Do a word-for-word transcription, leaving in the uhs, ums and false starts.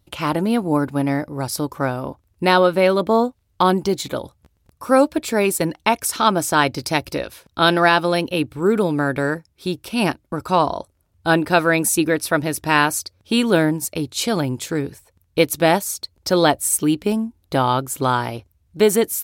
Academy Award winner Russell Crowe. Now available on digital. Crowe portrays an ex-homicide detective, unraveling a brutal murder he can't recall. Uncovering secrets from his past, he learns a chilling truth. It's best to let sleeping dogs lie. Visit